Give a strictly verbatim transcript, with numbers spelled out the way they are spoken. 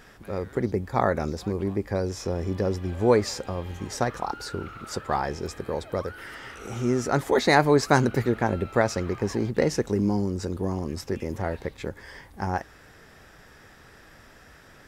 a pretty big card on this movie because uh, he does the voice of the Cyclops, who, surprise, is the girl's brother. He's, unfortunately, I've always found the picture kind of depressing because he basically moans and groans through the entire picture. Uh,